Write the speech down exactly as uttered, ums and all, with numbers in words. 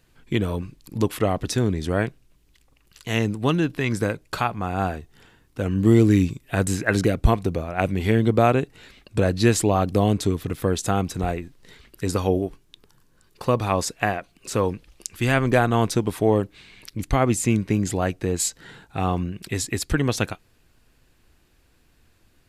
you know, look for the opportunities, right? And one of the things that caught my eye that I'm really, I just, I just got pumped about, I've been hearing about it, but I just logged on to it for the first time tonight, is the whole Clubhouse app. So if you haven't gotten onto it before, you've probably seen things like this. Um, it's, it's pretty much like a